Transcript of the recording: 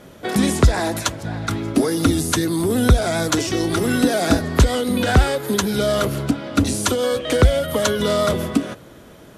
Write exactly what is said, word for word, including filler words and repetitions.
This chat, when you say moolah, go show moolah. Don't have me love, it's okay, my love.